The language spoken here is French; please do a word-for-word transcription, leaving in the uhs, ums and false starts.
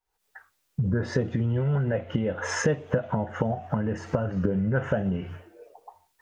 De cette union naquirent sept enfants en l'espace de neuf années.